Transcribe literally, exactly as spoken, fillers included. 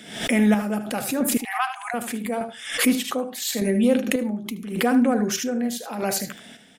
En la adaptación cinematográfica, Hitchcock se divierte multiplicando alusiones a la sexualidad